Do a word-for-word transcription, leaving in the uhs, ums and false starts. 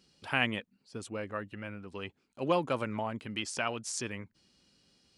Hang it, says Weg argumentatively. A well-governed mind can be soured sitting.